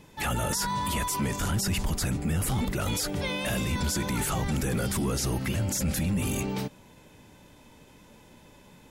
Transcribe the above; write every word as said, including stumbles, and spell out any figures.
Colors, jetzt mit dreißig Prozent mehr Farbglanz. Erleben Sie die Farben der Natur so glänzend wie nie.